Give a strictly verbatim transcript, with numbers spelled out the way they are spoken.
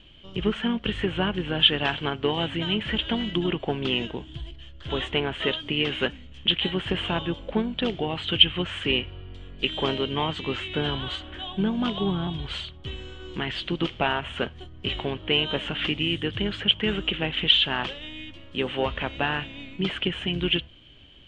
E você não precisava exagerar na dose e nem ser tão duro comigo, pois tenho a certeza de que você sabe o quanto eu gosto de você, e quando nós gostamos, não magoamos. Mas tudo passa, e com o tempo essa ferida eu tenho certeza que vai fechar, e eu vou acabar me esquecendo de